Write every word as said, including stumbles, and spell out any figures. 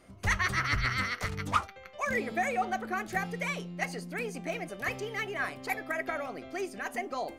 Order your very own Leprechaun trap today. That's just three easy payments of nineteen ninety-nine. Check or credit card only. Please do not send gold.